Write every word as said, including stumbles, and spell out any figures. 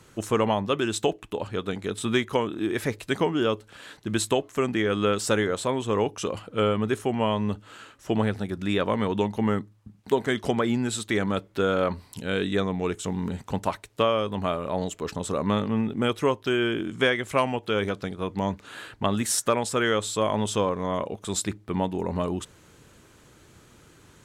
Och för de andra blir det stopp då, helt enkelt. Så det kom, effekten kommer bli att det blir stopp för en del seriösa annonsörer också. Uh, men det får man, får man helt enkelt leva med. Och de, kommer, de kan ju komma in i systemet uh, uh, genom att liksom kontakta de här annonsbörserna och sådär. Men, men, men jag tror att uh, vägen framåt är helt enkelt att man, man listar de seriösa annonsörerna och så slipper man då de här os-